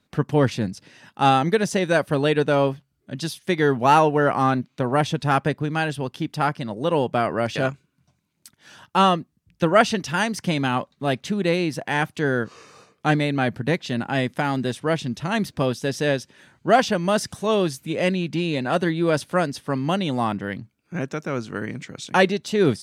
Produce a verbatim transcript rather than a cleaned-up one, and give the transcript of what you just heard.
proportions. Uh, I'm going to save that for later, though. I just figure while we're on the Russia topic, we might as well keep talking a little about Russia. Yeah. Um, the Russian Times came out like two days after I made my prediction. I found this Russian Times post that says, Russia must close the N E D and other U S fronts from money laundering. I thought that was very interesting. I did too.